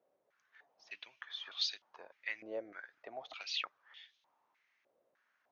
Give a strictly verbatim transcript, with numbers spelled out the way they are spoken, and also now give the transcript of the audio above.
C'est donc sur cette énième démonstration